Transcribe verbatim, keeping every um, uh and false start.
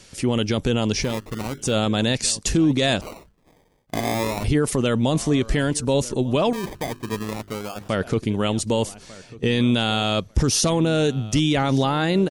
if you want to jump in on the show tonight. Uh, my next two guests are here for their monthly appearance, both well-respected in the Fire Cooking realms, both in uh, Persona D Online